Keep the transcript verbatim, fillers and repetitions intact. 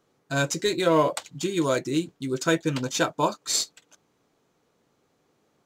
Uh, to get your G U I D, you will type in the chat box